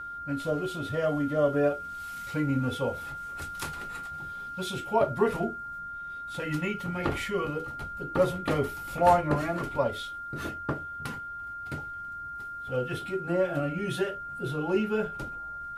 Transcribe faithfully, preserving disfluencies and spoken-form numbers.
And so this is how we go about cleaning this off. This is quite brittle, so you need to make sure that it doesn't go flying around the place. So I just get in there and I use that as a lever